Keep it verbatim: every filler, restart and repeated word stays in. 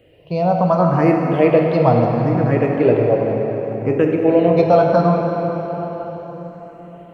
ठीक है ना, तो मतलब ढाई ढाई टक्के मान लेते हैं, ठीक है, ढाई टक्के लगेगा अपने। एक टक्के पोलोनो कितना लगता है तो